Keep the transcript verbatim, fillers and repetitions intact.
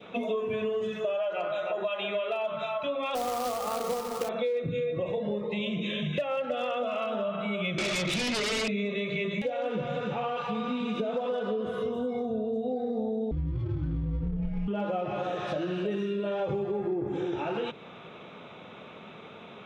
তোমার ঘরটাকে রহমতি ডানা দিয়ে ঘিরে রেখে দিয়াল আখিরি জামানা রাসূল লাগা সাল্লাল্লাহু আলাইহি